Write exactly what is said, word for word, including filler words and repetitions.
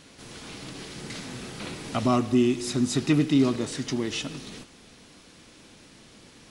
about the sensitivity of the situation.